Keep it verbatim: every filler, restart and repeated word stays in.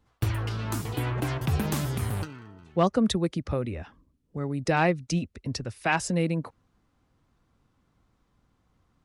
Welcome to Wikipedia, where we dive deep into the fascinating